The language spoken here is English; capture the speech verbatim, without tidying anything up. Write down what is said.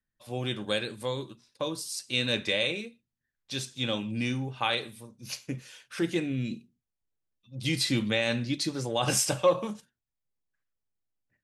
voted Reddit vote posts in a day. Just, you know, new high freaking YouTube, man. YouTube is a lot of stuff.